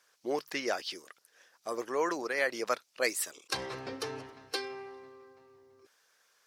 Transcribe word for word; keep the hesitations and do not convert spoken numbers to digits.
மூர்த்தி ஆகியோர். அவர்களோடு உரையாடியவர் ரைசல்.